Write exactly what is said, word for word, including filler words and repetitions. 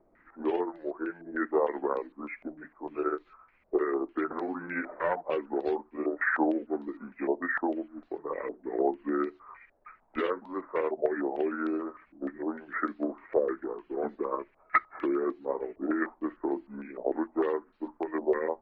اختیار مهمیه در ورزش که میتونه به نوعی هم از لحاظ شغل ایجاد شغل میکنه، از لحاظ جذب سرمایه های به نوعی میشه گفت سرگردان در شاید منابع اقتصادی اینها رو جذب بکنه و